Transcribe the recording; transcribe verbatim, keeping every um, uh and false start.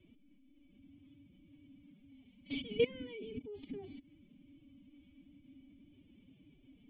Вселенная и космос.